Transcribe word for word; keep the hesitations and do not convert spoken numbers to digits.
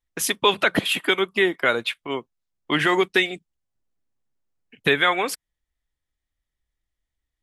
Esse povo tá criticando o quê, cara? Tipo, o jogo tem. Teve algumas